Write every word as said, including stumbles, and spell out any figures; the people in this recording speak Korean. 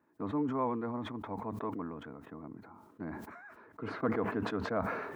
여성 조합원의 환호성은 더 컸던 걸로 제가 기억합니다. 네, 그럴 수밖에 없겠죠. 자,